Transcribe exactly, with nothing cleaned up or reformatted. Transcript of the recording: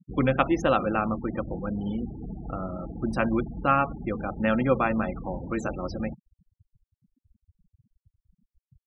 คุณนะครับที่สละเวลามาคุยกับผมวันนี้คุณชันวุฒิทราบเกี่ยวกับแนวนโยบายใหม่ของบริษัทเราใช่ไหม